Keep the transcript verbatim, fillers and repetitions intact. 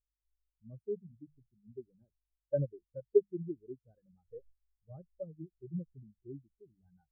மசூதி இடிப்புக்கு முந்தைய நாள் தனது சர்ச்சைக்குரிய உரை காரணமாக வாஜ்பாய் பொதுமக்களின் கேள்விக்கு உள்ளானார்.